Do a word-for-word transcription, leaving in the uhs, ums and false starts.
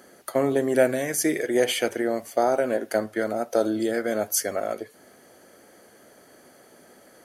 Con le milanesi riesce a trionfare nel campionato allieve nazionali.